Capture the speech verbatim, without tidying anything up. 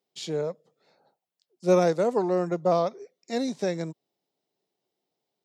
that I've ever learned about anything in